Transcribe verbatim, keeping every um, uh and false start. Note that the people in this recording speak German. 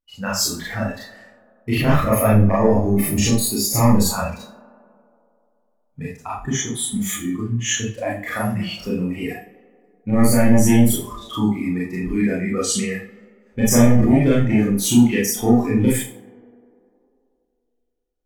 nass und kalt. Ich mache auf einem Bauerhof im Schutz des Zaunes Halt. Mit abgeschützten Flügeln schritt ein Kranich drin umher. Nur seine Sehnsucht trug ihn mit den Brüdern übers Meer, mit seinen Brüdern, deren Zug jetzt hoch in Lüften